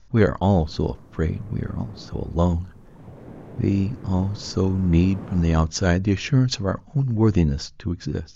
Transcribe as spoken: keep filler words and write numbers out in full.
We are all so afraid. We are all so alone. We all so need from the outside the assurance of our own worthiness to exist.